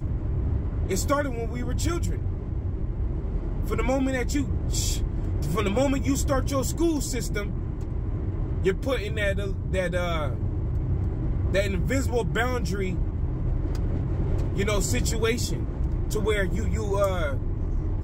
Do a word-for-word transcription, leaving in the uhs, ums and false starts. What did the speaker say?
It started when we were children. From the moment that you, from the moment you start your school system, you're putting that uh, that uh, that invisible boundary, you know, situation to where you you uh